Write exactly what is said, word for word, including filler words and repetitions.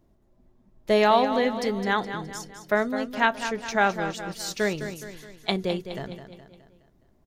They all lived in mountains, firmly captured travelers with strings, and ate them.